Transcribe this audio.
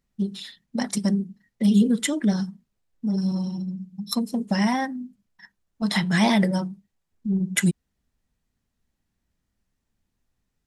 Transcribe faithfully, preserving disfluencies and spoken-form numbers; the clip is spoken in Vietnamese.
Thì bạn chỉ cần để ý một chút là ờ, không không quá quá thoải mái là được không? Ừ, chủ